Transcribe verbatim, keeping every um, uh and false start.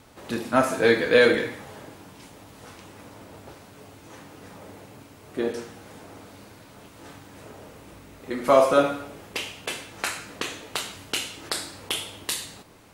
Just nothing. There we go. There we go. Good. Even faster.